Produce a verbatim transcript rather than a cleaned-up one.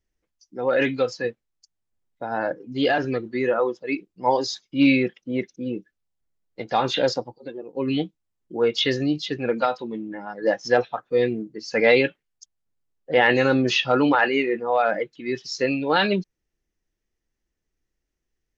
اللي هو إيريك جارسيا. فدي أزمة كبيرة أوي، الفريق ناقص كتير كتير كتير. أنت ما عندكش أي صفقات غير أولمو وتشيزني. تشيزني رجعته من آه، الاعتزال حرفيا بالسجاير. يعني أنا مش هلوم عليه لأن هو عيل كبير في السن، ويعني